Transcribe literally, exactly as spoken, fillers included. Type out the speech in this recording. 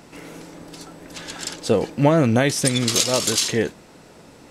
So one of the nice things about this kit